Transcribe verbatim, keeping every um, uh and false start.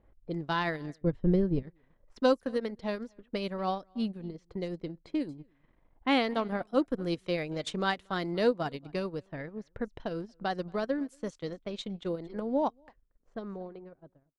The environs were familiar, spoke of them in terms which made her all eagerness to know them too, and on her openly fearing that she might find nobody to go with her, it was proposed by the brother and sister that they should join in a walk some morning or other.